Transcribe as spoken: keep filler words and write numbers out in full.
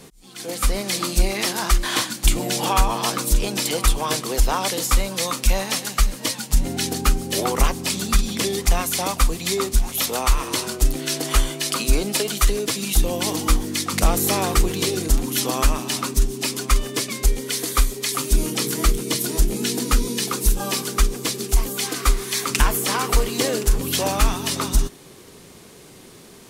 Just in the air, two hearts intertwined without a single care. Oratile tasa khodie buswa, ki ente di tebiso tasa khodie buswa. Tasa khodie buswa.